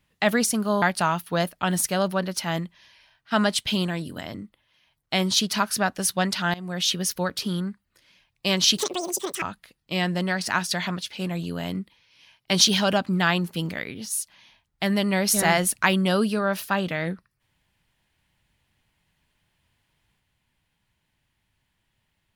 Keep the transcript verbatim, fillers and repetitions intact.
every single starts off with, on a scale of one to ten, how much pain are you in? And she talks about this one time where she was fourteen and she couldn't breathe and she couldn't talk. And the nurse asked her, how much pain are you in? And she held up nine fingers. And the nurse yeah. says, I know you're a fighter.